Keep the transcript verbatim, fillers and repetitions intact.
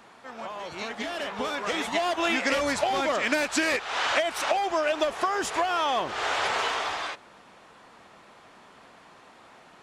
Oh, get it. Punch. He's wobbly. You can always it's punch, over. And that's it. It's over in the first round.